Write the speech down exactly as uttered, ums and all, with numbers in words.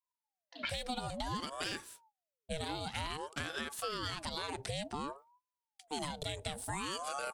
People don't do it enough, you know, and, and I feel like a lot of people, you know, think their friends and their